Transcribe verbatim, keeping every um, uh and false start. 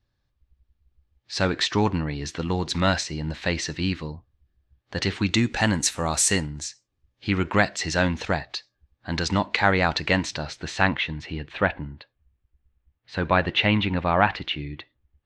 So extraordinary is the Lord's mercy in the face of evil, that if we do penance for our sins, he regrets his own threat and does not carry out against us the sanctions he had threatened. So by the changing of our attitude,